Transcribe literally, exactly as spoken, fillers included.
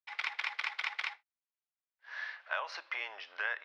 A L C pięć D